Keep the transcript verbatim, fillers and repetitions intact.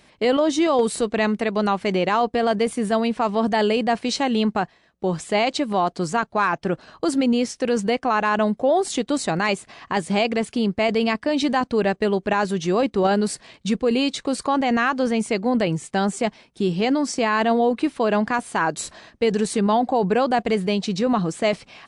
elogiou o Supremo Tribunal Federal pela decisão em favor da lei da ficha limpa. Por sete votos a quatro, os ministros declararam constitucionais as regras que impedem a candidatura pelo prazo de oito anos de políticos condenados em segunda instância que renunciaram ou que foram cassados. Pedro Simão cobrou da presidente Dilma Rousseff